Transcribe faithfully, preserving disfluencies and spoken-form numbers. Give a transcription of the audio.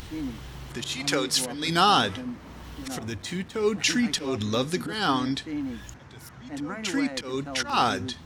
The she-toad's friendly nod. For the two-toed tree toad loved the ground, the three-toed tree toad trod.